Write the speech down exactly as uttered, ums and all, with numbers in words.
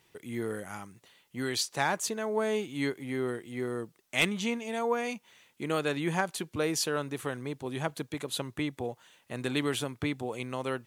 your um, your stats in a way, your your your engine in a way. You know that you have to play certain different people. You have to pick up some people and deliver some people in order